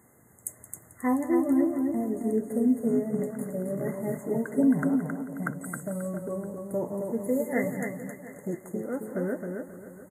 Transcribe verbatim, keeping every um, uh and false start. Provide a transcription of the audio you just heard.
Hi everyone, as you can hear, Michaela has woken up, and so we'll go over there and take care of her.